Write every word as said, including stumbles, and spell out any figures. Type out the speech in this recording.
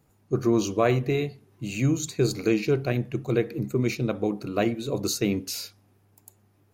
Rosweyde used his leisure time to collect information about the lives of the saints.